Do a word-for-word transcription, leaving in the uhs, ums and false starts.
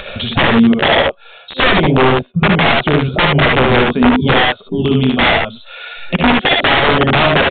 to tell you about, starting with the Masters of Microdosing, yes, Lumi Labs. If you sit down and you're not